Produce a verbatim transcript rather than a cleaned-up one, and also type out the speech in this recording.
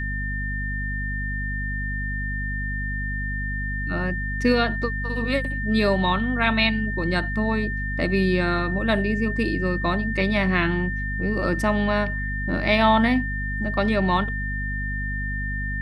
Ờ, Chưa, tôi, tôi biết nhiều món ramen của Nhật thôi. Tại vì ờ, mỗi lần đi siêu thị rồi có những cái nhà hàng ví dụ ở trong uh, Aeon ấy, nó có nhiều món